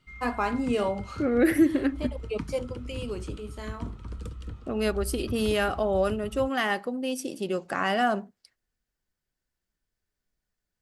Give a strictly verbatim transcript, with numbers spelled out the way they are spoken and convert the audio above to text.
là quá nhiều. Ừ. Thế đồng nghiệp trên công ty của chị thì sao? Đồng nghiệp của chị thì ờ, ổn, nói chung là công ty chị thì được cái là